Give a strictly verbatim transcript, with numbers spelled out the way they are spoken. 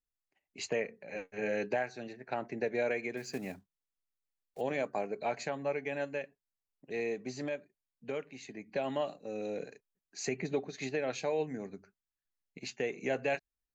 İşte e, ders öncesi kantinde bir araya gelirsin ya. Onu yapardık. Akşamları genelde e, bizim ev dört kişilikti ama e, sekiz dokuz kişiden aşağı olmuyorduk. İşte ya ders